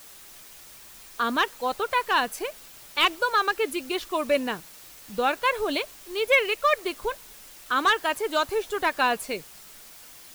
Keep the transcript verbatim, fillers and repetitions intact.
আমার কত টাকা আছে একদম আমাকে জিজ্ঞেস করবেন না। দরকার হলে নিজের রেকর্ড দেখুন, আমার কাছে যথেষ্ট টাকা আছে।